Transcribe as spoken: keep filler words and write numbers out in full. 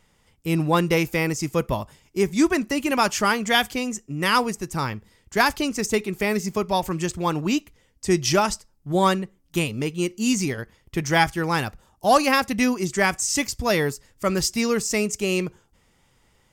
in one-day fantasy football. If you've been thinking about trying DraftKings, now is the time. DraftKings has taken fantasy football from just one week to just one game, making it easier to draft your lineup. All you have to do is draft six players from the Steelers-Saints game.